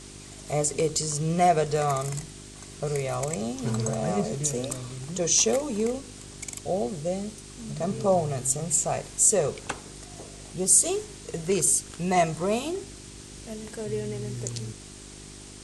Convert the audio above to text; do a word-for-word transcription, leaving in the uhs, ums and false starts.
as it is never done really in reality, to show you all the components inside. So you see this membrane